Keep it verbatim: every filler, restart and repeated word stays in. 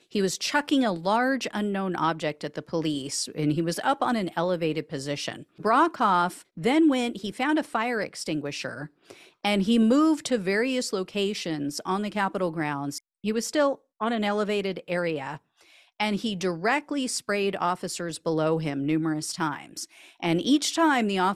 He was chucking a large unknown object at the police, and he was up on an elevated position. Brockhoff then went, he found a fire extinguisher, and he moved to various locations on the Capitol grounds. He was still on an elevated area, and he directly sprayed officers below him numerous times. And each time the